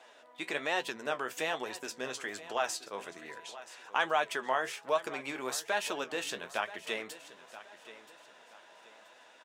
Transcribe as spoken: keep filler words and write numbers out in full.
You can imagine the number of families this ministry has blessed over the years. I'm Roger Marsh, welcoming you to a special edition of Doctor James